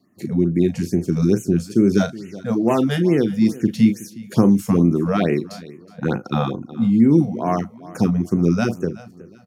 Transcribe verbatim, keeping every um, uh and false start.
it would be interesting for the listeners too, is that you know, while many of these critiques come from the right, uh, um, you are coming from the left.